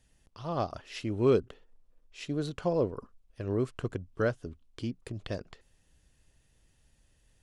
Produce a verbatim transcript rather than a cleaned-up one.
Ah, she would. She was a Tolliver, and Ruth took a breath of deep content.